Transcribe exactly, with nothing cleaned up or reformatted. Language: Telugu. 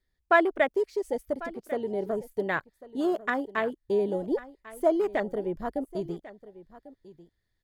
పలు ప్రత్యక్ష శస్త్రచికిత్సలు నిర్వహిస్తున్న ఏఐఐఏలోని శల్యతంత్ర విభాగం ఇది.